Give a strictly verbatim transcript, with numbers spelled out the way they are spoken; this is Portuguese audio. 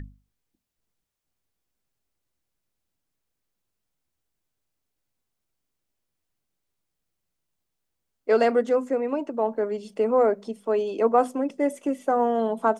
Eu lembro de um filme muito bom que eu vi de terror, que foi. Eu gosto muito desses que são fatos